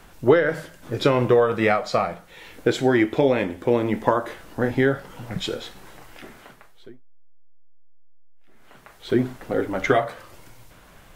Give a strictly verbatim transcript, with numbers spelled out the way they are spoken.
with its own door to the outside. This is where you pull in. You pull in, you park right here. Watch this. See? See? There's my truck.